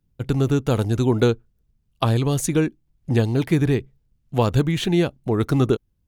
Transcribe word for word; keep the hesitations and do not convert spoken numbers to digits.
കിട്ടുന്നത് തടഞ്ഞതുകൊണ്ട് അയൽവാസികൾ ഞങ്ങൾക്കെതിരെ വധഭീഷണിയാ മുഴക്കുന്നത്.